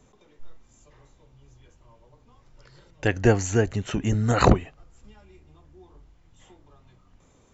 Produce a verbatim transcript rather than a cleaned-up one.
тогда в задницу и нахуй